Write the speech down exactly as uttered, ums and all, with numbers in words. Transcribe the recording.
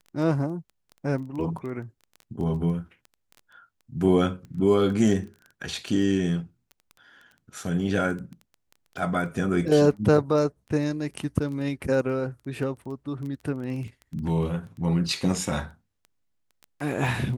Aham. É Boa, loucura. boa, boa. Boa, boa, Gui. Acho que o soninho já tá batendo É, aqui. tá batendo aqui também, cara. Eu já vou dormir também. Boa, vamos descansar. É.